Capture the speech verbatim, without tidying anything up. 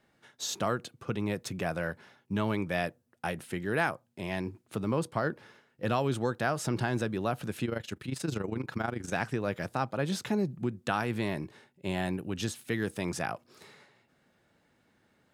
start putting it together, knowing that I'd figure it out. And for the most part, it always worked out. Sometimes I'd be left with a few extra pieces or it wouldn't come out exactly like I thought, but I just kind of would dive in and would just figure things out.